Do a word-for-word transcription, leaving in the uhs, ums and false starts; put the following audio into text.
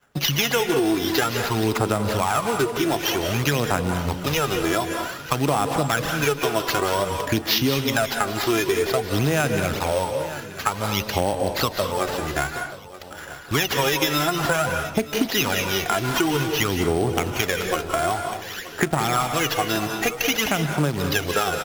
기계적으로 이 장소, 저 장소 아무 느낌 없이 옮겨 다니는 것 뿐이었는데요. 물론 앞서 말씀드렸던 것처럼 그 지역이나 장소에 대해서 문외한이라서 감흥이 더 없었던 것 같습니다. 왜 저에게는 항상 패키지 여행이 안 좋은 기억으로 남게 되는 걸까요? 그 답을 저는 패키지 상품의 문제보다